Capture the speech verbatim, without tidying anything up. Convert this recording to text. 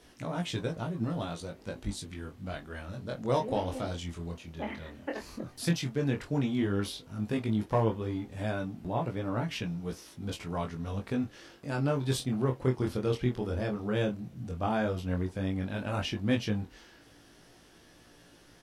Oh, actually, that I didn't realize that that piece of your background. That, that well qualifies you for what you did. Since you've been there twenty years, I'm thinking you've probably had a lot of interaction with Mister Roger Milliken. And I know, just you know, real quickly, for those people that haven't read the bios and everything, and, and, and I should mention,